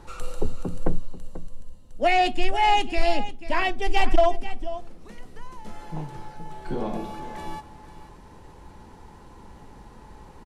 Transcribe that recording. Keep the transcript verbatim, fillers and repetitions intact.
Wakey, wakey! Time to get up! Oh, God.